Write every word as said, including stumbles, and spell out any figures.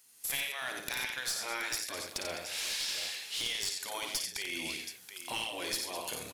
Famer in the Packers' eyes, but uh, he is going to be always welcome